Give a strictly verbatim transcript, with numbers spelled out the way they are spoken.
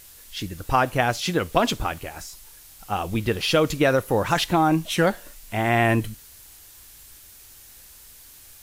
She did the podcast. She did a bunch of podcasts. Uh, we did a show together for HushCon. Sure. And